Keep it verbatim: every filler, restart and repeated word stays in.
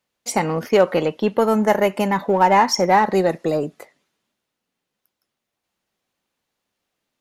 se anunció que el equipo donde Requena jugará será River Plate.